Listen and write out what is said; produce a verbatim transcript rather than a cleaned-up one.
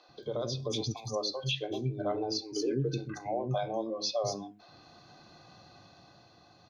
Избираться посредством голосов членов Генеральной Ассамблеи путем прямого тайного голосования.